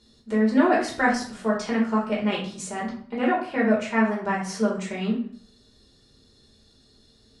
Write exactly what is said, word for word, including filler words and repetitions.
"There's no express before ten o'clock at night," he said, "and I don't care about traveling by a slow train."